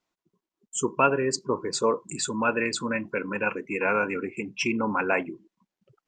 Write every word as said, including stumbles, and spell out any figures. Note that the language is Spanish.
Su padre es profesor y su madre es una enfermera retirada de origen chino-malayo.